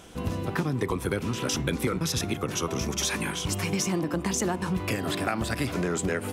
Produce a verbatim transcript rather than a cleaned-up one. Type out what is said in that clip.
Acaban de concedernos la subvención. Vas a seguir con nosotros muchos años. Estoy deseando contárselo a Tom. ¿Que nos quedamos aquí? There's never